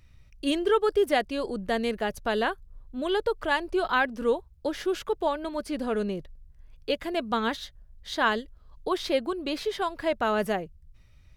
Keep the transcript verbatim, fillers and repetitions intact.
ইন্দ্রবতী জাতীয় উদ্যানের গাছপালা মূলত ক্রান্তীয় আর্দ্র ও শুষ্ক পর্ণমোচী ধরনের; এখানে বাঁশ, শাল ও সেগুন বেশি সংখ্যায় পাওয়া যায়।